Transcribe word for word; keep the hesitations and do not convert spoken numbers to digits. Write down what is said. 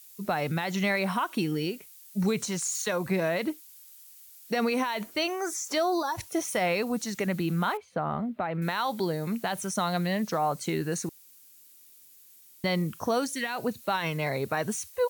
by Imaginary Hockey League, which is so good. Then we had Things Still Left to Say, which is going to be my song by Mal Bloom. That's the song I'm going to draw to this week. Then closed it out with Binary by the Spook